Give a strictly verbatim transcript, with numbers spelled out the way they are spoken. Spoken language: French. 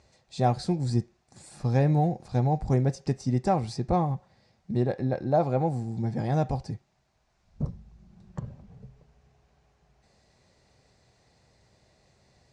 J'ai l'impression que vous êtes vraiment, vraiment problématique. Peut-être qu'il est tard, je sais pas. Hein. Mais là, là, là, vraiment, vous, vous m'avez rien apporté.